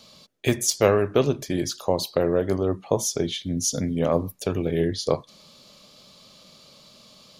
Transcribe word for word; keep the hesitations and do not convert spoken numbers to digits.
Its variability is caused by irregular pulsations in the outer layers of the cell.